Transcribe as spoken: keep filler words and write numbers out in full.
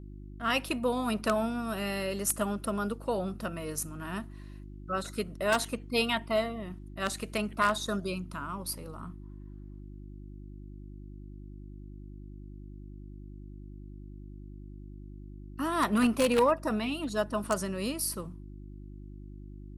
Ai, que bom. Então, é, eles estão tomando conta mesmo, né? Eu acho que, eu acho que tem até, eu acho que tem taxa ambiental, sei lá. Ah, no interior também já estão fazendo isso?